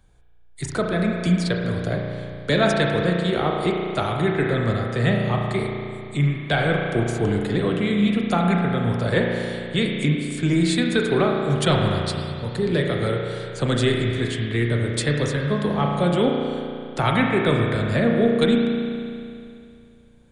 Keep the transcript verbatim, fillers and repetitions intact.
इसका प्लानिंग तीन स्टेप में होता है। पहला स्टेप होता है कि आप एक टारगेट रिटर्न बनाते हैं आपके इंटायर पोर्टफोलियो के लिए, और जो ये जो टारगेट रिटर्न होता है ये इन्फ्लेशन से थोड़ा ऊंचा होना चाहिए। ओके, लाइक अगर समझिए इन्फ्लेशन रेट अगर छः परसेंट हो तो आपका जो टारगेट रेट ऑफ रिटर्न है वो करीब